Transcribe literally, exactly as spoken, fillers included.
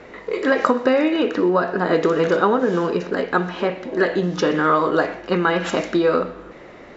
Like comparing it to what like I don't I don't I want to know if like I'm happy like in general like am I happier